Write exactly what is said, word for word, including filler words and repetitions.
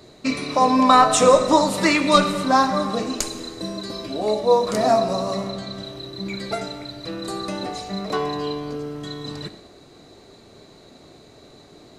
All my troubles, they would fly away. Oh, Grandma.